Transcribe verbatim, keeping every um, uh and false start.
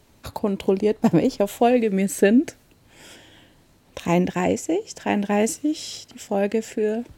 kontrolliert, bei welcher Folge wir sind. dreiunddreißig, dreiunddreißig, die Folge für